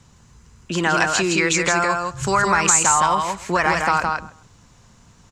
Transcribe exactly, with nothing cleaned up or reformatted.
you know, you know a, few a few years, years ago, ago for myself, what, what I thought, I thought